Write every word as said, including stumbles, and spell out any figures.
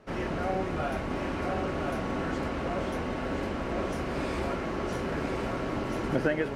The thing is,